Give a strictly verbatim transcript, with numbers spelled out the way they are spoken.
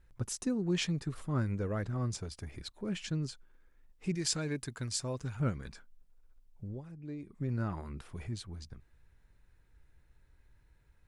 But still wishing to find the right answers to his questions, he decided to consult a hermit, widely renowned for his wisdom.